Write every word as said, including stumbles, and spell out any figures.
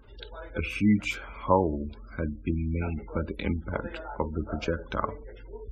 A huge hole had been made by the impact of the projectile.